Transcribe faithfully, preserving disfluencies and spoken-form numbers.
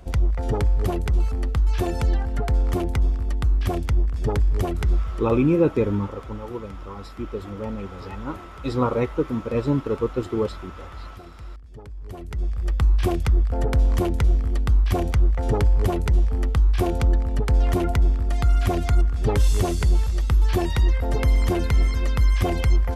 La línia de terme reconeguda entre les fites novena i desena és la recta compresa entre totes dues fites.